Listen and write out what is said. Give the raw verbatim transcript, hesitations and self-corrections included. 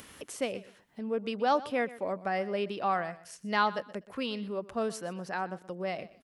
safe and would be well cared for by Lady Aurex, now that the queen who opposed them was out of the way.